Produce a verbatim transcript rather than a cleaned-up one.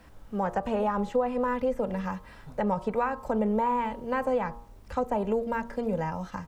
หมอจะพยายามช่วยให้มากที่สุดนะคะแต่หมอคิดว่าคนเป็นแม่น่าจะอยากเข้าใจลูกมากขึ้นอยู่แล้วค่ะ